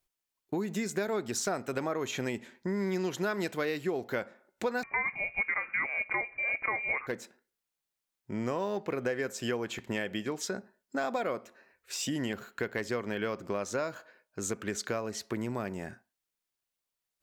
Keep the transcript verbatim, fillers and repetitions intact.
«Уйди с дороги, Санта доморощенный! Не нужна мне твоя елка! Пона...» Но продавец елочек не обиделся. Наоборот, в синих, как озерный лед, глазах заплескалось понимание.